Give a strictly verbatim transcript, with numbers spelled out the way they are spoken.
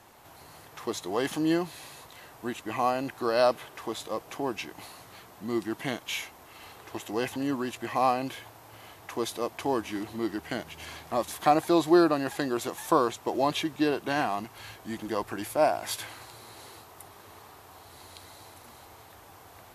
twist away from you, reach behind, grab, twist up towards you. Move your pinch. Twist away from you, reach behind, twist up towards you, move your pinch. Now it kind of feels weird on your fingers at first, but once you get it down, you can go pretty fast.